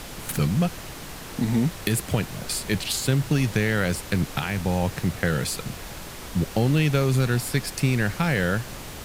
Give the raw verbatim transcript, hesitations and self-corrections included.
them mm-hmm. is pointless. It's simply there as an eyeball comparison. Only those that are sixteen or higher